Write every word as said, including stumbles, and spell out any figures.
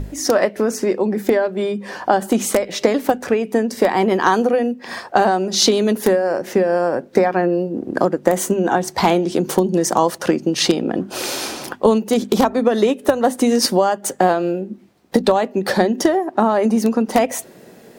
So etwas wie ungefähr wie äh, sich stellvertretend für einen anderen ähm, schämen, für, für deren oder dessen als peinlich empfundenes Auftreten schämen. Und ich, ich habe überlegt dann, was dieses Wort ähm, bedeuten könnte äh, in diesem Kontext.